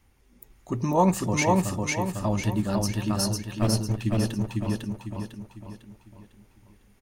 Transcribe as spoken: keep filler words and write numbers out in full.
Guten Morgen, Frau Schäfer, Frau Schäfer, und die ganze Klasse, motiviert, motiviert, motiviert, motiviert, motiviert.